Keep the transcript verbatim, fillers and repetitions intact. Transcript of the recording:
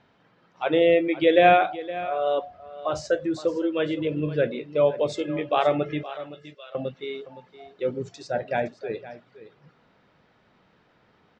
आणि मी गेल्या पाच सात दिवसापूर्वी माझी नेमणूक झाली, तेव्हापासून मी बारामती बारामती बारामती या गोष्टी सारख्या ऐकतोय